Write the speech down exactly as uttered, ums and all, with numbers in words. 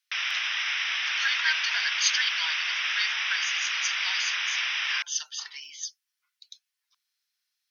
The programme developed streamlining of approval processes for licensing and subsidies.